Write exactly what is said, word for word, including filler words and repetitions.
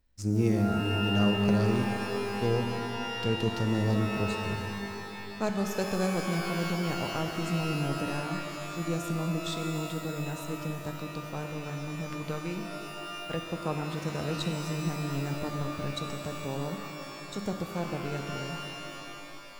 Znie na okraji po tejto témovaný prostor. Farbou Svetového dňa povedomia o autizmu je modrá. Ľudia si mohli všimnúť, že boli nasvietené takouto farbou aj mnohé budovy. Predpokladám, že teda väčšinu z nich ani nenapadlo, prečo to tak bolo. Čo táto farba vyjadruje?